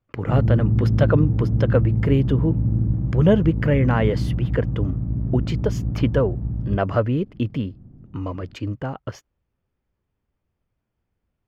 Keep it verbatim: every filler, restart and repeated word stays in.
पुरातनं पुस्तकं पुस्तकविक्रेतुः पुनर्विक्रयणाय स्वीकर्तुम् उचितस्थितौ न भवेत् इति मम चिन्ता अस्ति।